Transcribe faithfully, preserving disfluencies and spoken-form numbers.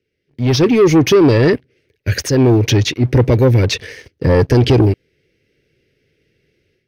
Jeżeli już uczymy, a chcemy uczyć i propagować ten kierunek,